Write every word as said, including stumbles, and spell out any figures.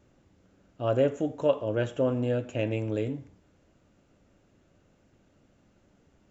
are there food court or restaurant near Canning Lane